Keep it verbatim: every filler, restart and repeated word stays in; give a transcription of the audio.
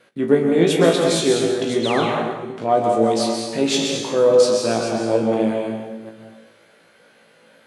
You bring news for us this year, do you not? Replied the voice, patient and querulous as that of an old man.